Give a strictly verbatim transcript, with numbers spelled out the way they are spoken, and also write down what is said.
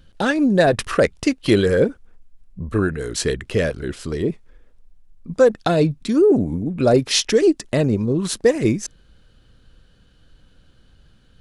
"I'm not particular," Bruno said carelessly, "but I do like straight animals best."